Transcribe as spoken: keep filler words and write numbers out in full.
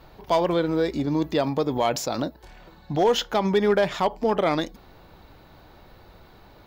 Power വരുന്നത് ഇരുന്നൂറ്റി അമ്പത് വാട്ട്സ് ആണ്. ബോഷ് കമ്പനിയുടെ ഹബ് മോട്ടറാണ്.